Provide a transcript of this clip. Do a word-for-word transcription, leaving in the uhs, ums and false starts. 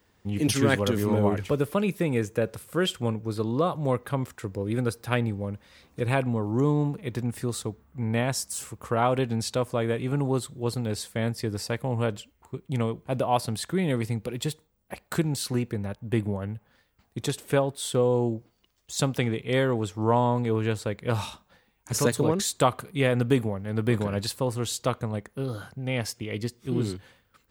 You interactive mode. Watch. But the funny thing is that the first one was a lot more comfortable, even the tiny one. It had more room. It didn't feel so nasty, crowded and stuff like that. Even was wasn't as fancy as the second one, who had, you know, had the awesome screen and everything. But it just, I couldn't sleep in that big one. It just felt so something. The air was wrong. It was just like, ugh. I felt so like stuck. Yeah, in the big one, in the big okay. one. I just felt sort of stuck and like, ugh, nasty. I just, it hmm. was.